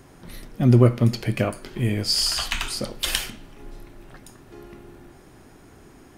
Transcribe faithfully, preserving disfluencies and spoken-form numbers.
And the weapon to pick up is self.